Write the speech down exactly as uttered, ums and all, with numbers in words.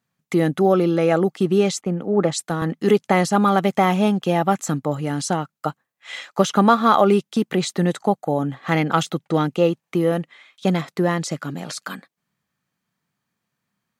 Työn tuolille ja luki viestin uudestaan, yrittäen samalla vetää henkeä vatsanpohjaan saakka, koska maha oli kipristynyt kokoon hänen astuttuaan keittiöön ja nähtyään sekamelskan.